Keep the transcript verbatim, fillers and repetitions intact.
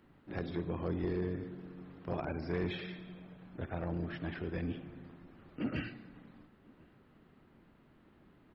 تجربه های با ارزش و فراموش نشدنی.